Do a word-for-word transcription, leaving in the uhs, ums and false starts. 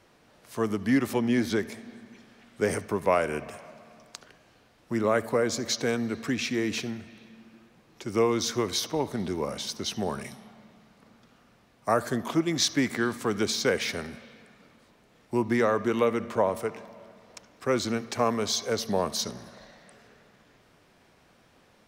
for the beautiful music they have provided. We likewise extend appreciation to those who have spoken to us this morning. Our concluding speaker for this session will be our beloved prophet, President Thomas S. Monson.